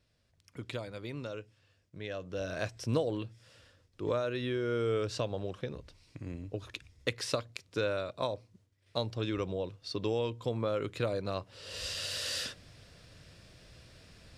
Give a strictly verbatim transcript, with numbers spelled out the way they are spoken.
Ukraina vinner med ett noll, då är det ju samma målskillnad. Mm. Och exakt eh, ja, antal gjorda mål. Så då kommer Ukraina